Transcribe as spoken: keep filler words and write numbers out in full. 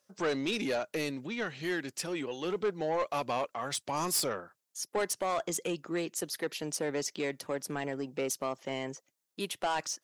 Brand Media, and we are here to tell you a little bit more about our sponsor. Sportsball is a great subscription service geared towards minor league baseball fans. Each box